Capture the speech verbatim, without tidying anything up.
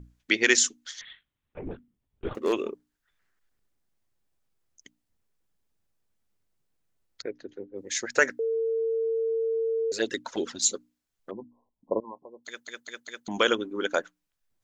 بيهرسوا. مش محتاج زيادة فوق في السما. تمام. خلاص، ما محتاج موبايلك وتجيب لك عجل.